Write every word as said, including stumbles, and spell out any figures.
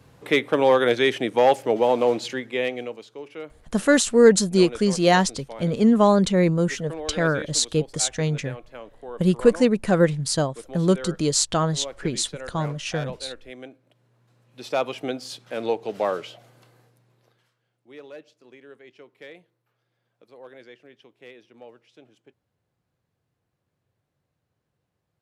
Okay, criminal organization evolved from a well-known street gang in Nova Scotia. The first words of the ecclesiastic, an involuntary motion of terror escaped the stranger, but he quickly recovered himself and looked at the astonished priest with calm assurance. Entertainment establishments and local bars. We allege the leader of H O K, of the organization H O K, is Jamal Richardson, who's